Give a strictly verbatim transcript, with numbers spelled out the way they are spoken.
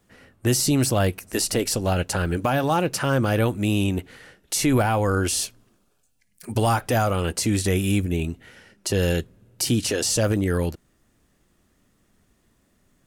This seems like this takes a lot of time. And by a lot of time, I don't mean two hours blocked out on a Tuesday evening to teach a seven-year-old